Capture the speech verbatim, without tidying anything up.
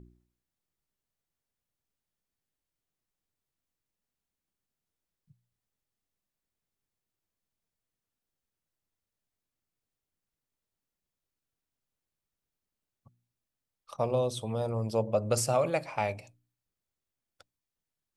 خلاص وماله، نظبط. بس هقول لك حاجة،